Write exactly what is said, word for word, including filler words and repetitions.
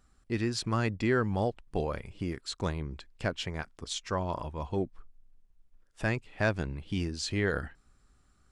"It is my dear Maltboy," he exclaimed, catching at the straw of a hope. "Thank heaven he is here."